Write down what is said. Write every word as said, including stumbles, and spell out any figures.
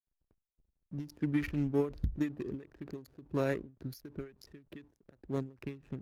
Distribution boards split the electrical supply into separate circuits at one location.